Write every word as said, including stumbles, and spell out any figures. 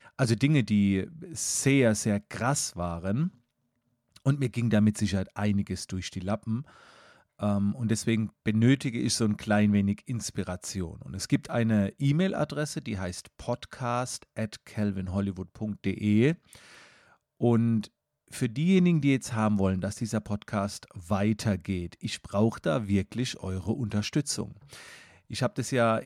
Also Dinge, die sehr, sehr krass waren. Und mir ging da mit Sicherheit einiges durch die Lappen. Ähm, und deswegen benötige ich so ein klein wenig Inspiration. Und es gibt eine E-Mail-Adresse, die heißt podcast at calvin hollywood punkt de. Und für diejenigen, die jetzt haben wollen, dass dieser Podcast weitergeht, ich brauche da wirklich eure Unterstützung. Ich habe das ja